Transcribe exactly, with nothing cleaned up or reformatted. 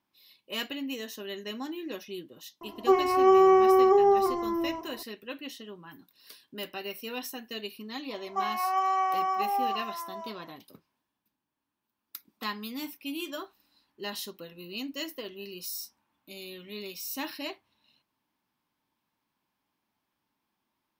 He aprendido sobre el demonio en los libros, y creo que el ser vivo más cercano a ese concepto es el propio ser humano. Me pareció bastante original y además el precio era bastante barato. También he adquirido Las supervivientes de Riley eh, Sager,